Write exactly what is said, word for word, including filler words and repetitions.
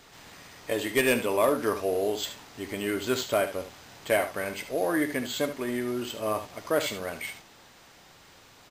As you get into larger holes, you can use this type of tap wrench, or you can simply use a, a crescent wrench.